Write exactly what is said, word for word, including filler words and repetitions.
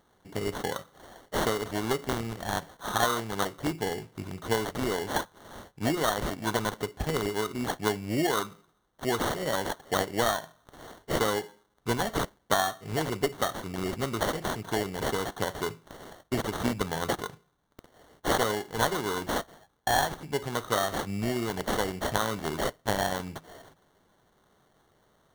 paid for. So if you're looking at hiring the right people, you can close deals, realize that you're going to have to pay or at least reward for sales quite well. So the next thought, and here's a big thought for me, is number six in creating a sales culture is to feed the monster. So in other words, as people come across new and exciting challenges and